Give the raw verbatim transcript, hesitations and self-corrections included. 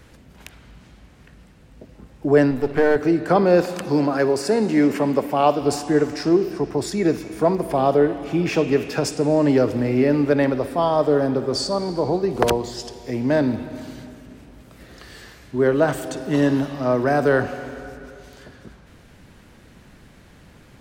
When the Paraclete cometh, whom I will send you from the Father, the Spirit of truth, who proceedeth from the Father, he shall give testimony of me. In the name of the Father, and of the Son, and of the Holy Ghost. Amen. We're left in a rather